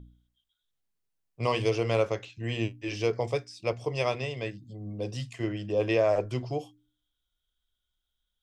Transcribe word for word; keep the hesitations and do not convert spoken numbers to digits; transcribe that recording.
Non, il va jamais à la fac. Lui, j'ai- en fait, la première année, il m'a il m'a dit qu'il est allé à deux cours.